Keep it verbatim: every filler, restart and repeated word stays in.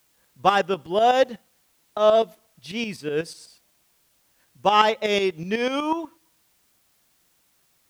by the blood of Jesus, by a new